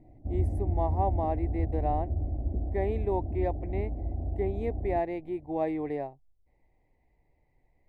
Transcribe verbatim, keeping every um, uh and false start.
इस महामारी दे दौरान केईं लोकें अपने केइयें प्यारें गी गोआई ओड़ेआ।